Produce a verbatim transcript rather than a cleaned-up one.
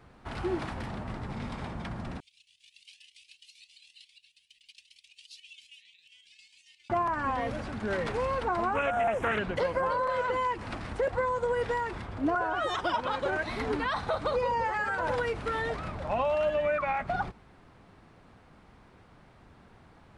God. This is great. I'm glad you decided to go for it. All the way back. Tip her all the way back. No. All the way back? No. Yeah. All the way front. All the way back.